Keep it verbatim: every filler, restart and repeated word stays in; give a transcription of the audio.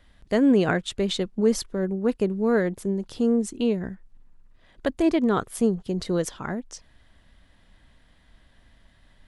Then the archbishop whispered wicked words in the king's ear, but they did not sink into his heart.